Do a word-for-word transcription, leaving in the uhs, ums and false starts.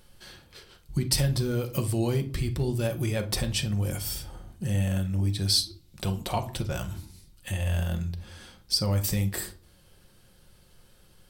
we tend to avoid people that we have tension with, and we just don't talk to them. And so I think